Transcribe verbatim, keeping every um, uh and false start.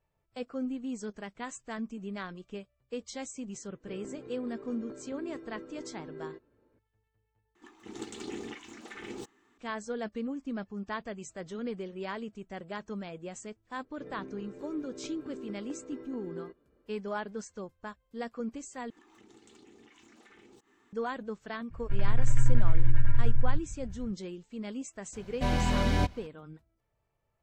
È condiviso tra cast antidinamiche, eccessi di sorprese e una conduzione a tratti acerba. Caso la penultima puntata di stagione del reality targato Mediaset ha portato in fondo cinque finalisti più uno. Edoardo Stoppa, la contessa Al... Edoardo Franco e Aras Senol, ai quali si aggiunge il finalista segreto Samuel Peron.